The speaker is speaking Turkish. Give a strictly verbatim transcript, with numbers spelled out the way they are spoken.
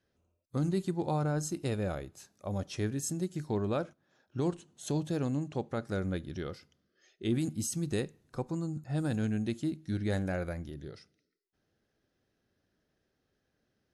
Öndeki bu arazi eve ait ama çevresindeki korular Lord Southeron'un topraklarına giriyor. Evin ismi de kapının hemen önündeki gürgenlerden geliyor.